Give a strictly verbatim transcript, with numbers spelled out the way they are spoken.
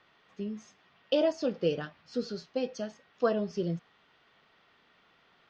Hastings era soltera, sus sospechas fueron silenciadas.